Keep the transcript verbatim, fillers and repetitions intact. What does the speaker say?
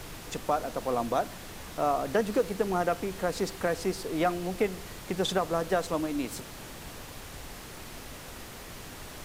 cepat ataupun lambat. Uh, dan juga kita menghadapi krisis-krisis yang mungkin kita sudah belajar selama ini.